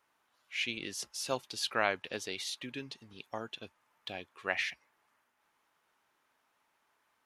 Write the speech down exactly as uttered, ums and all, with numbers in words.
She is self-described as a student in the art of digression.